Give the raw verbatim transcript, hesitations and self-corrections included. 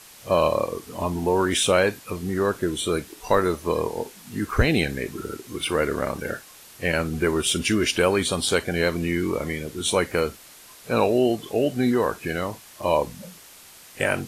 uh, on the Lower East Side of New York. It was like part of a Ukrainian neighborhood. It was right around there. And there were some Jewish delis on Second Avenue. I mean, it was like a an old, old New York, you know. Um, and